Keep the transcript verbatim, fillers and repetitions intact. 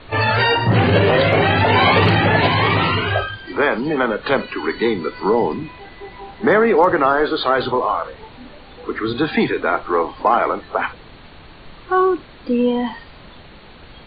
Then, in an attempt to regain the throne, Mary organized a sizable army, which was defeated after a violent battle. Oh, dear.